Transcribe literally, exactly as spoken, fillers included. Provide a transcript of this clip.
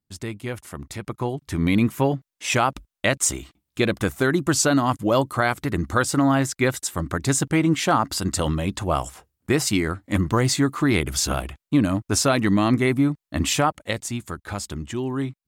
Day gift from typical to meaningful? Shop Etsy. Get up to thirty percent off well-crafted and personalized gifts from participating shops until May twelfth. This year, embrace your creative side. You know, the side your mom gave you. And shop Etsy for custom jewelry,